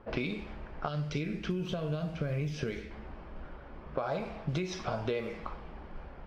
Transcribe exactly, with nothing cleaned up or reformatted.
until two thousand twenty-three by this pandemic.